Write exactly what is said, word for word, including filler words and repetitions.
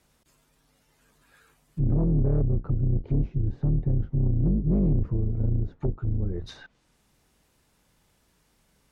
Non-verbal communication is sometimes more meaningful than the spoken words.